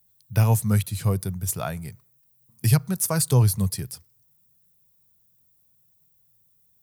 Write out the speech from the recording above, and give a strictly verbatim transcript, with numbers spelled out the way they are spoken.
Darauf möchte ich heute ein bisschen eingehen. Ich habe mir zwei Storys notiert.